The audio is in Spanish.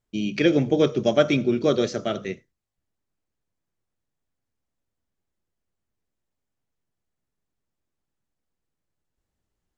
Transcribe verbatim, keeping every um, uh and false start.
Y creo que un poco tu papá te inculcó toda esa parte.